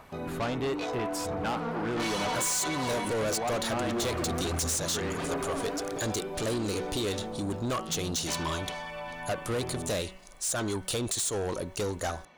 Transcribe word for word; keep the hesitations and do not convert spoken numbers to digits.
Find it, it's not really enough. As soon therefore as God had rejected the intercession of the prophet, and it plainly appeared he would not change his mind, at break of day Samuel came to Saul at Gilgal.